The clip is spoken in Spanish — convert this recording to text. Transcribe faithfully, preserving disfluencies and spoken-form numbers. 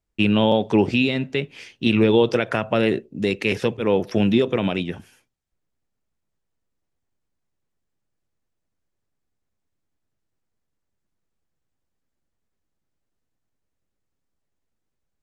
tocino crujiente y luego otra capa de, de queso, pero fundido, pero amarillo.